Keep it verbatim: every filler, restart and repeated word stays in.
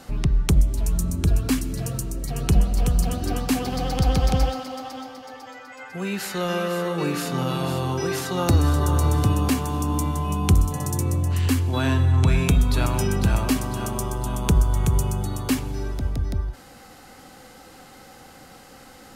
We flow, we flow, we flow when we don't know.